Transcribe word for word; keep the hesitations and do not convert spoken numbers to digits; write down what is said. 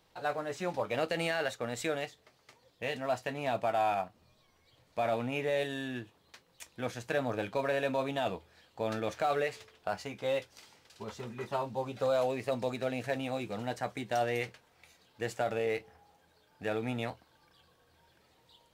la conexión porque no tenía las conexiones, ¿eh? No las tenía para, para unir el, los extremos del cobre del embobinado con los cables, así que pues he utilizado un poquito, he agudizado un poquito el ingenio y con una chapita de, de estas de, de aluminio